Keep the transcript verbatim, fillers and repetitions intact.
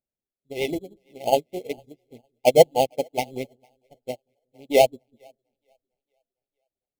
The elements may also exist in other markup languages such as MediaWiki.